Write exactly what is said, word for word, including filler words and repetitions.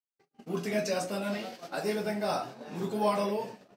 పూర్తిగా చేస్తానని, అదేవిధంగా మురుకువాడలో